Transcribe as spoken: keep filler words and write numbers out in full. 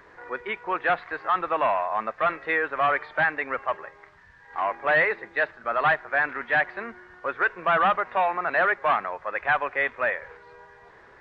with equal justice under the law on the frontiers of our expanding republic. Our play, suggested by the life of Andrew Jackson, was written by Robert Tallman and Eric Barnow for the Cavalcade Players.